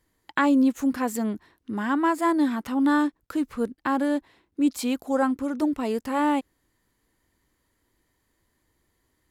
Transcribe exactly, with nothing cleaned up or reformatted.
आयनि फुंखाजों मा मा जानो हाथावना खैफोद आरो मिथियै खौरांफोर दंफायोथाय?